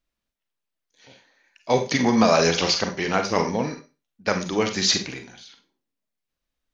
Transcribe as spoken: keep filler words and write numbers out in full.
Ha obtingut medalles dels Campionats del món d'ambdues disciplines.